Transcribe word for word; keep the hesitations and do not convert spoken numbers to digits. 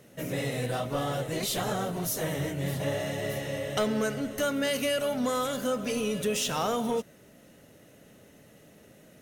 मेरा बादशाह हुसैन है। अमन का मेहर माह भी जो शाह